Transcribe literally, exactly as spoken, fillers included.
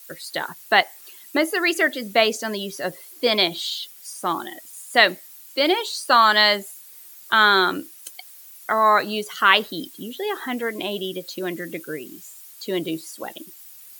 or stuff. But most of the research is based on the use of Finnish saunas. So Finnish saunas um, are use high heat, usually one hundred eighty to two hundred degrees, to induce sweating.